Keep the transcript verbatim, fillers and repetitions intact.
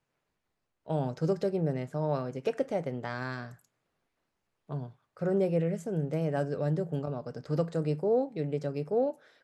어, 도덕적인 면에서 이제 깨끗해야 된다. 어, 그런 얘기를 했었는데, 나도 완전 공감하거든. 도덕적이고, 윤리적이고,